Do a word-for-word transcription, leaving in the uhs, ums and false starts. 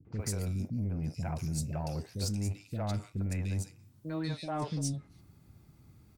Like a million thousands of dollars, doesn't he, John? It's amazing. Million thousands.